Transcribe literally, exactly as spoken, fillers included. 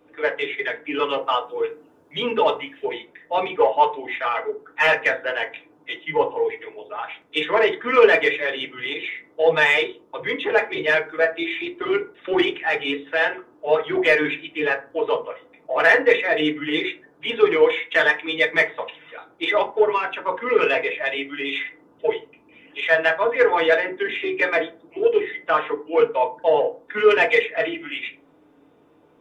követésének pillanatától mindaddig folyik, amíg a hatóságok elkezdenek egy hivatalos nyomozást. És van egy különleges elévülés, amely a bűncselekmény elkövetésétől folyik egészen a jogerős ítélet hozatalig. A rendes elévülést bizonyos cselekmények megszakítják, és akkor már csak a különleges elévülés folyik. És ennek azért van jelentősége, mert itt módosítások voltak a különleges elévülés